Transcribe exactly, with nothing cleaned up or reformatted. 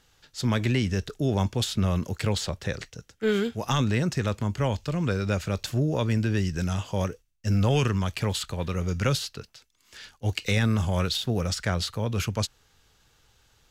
som har glidit ovanpå snön och krossat tältet. Mm. Och anledningen till att man pratar om det är därför att två av individerna har enorma krossskador över bröstet och en har svåra skallskador så pass